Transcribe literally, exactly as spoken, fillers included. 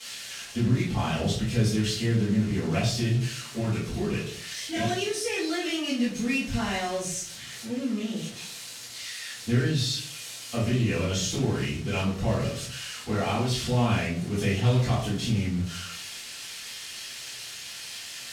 debris piles because they're scared they're going to be arrested or deported. Now, when you say living in debris piles, what do you mean? There is a video and a story that I'm a part of where I was flying with a helicopter team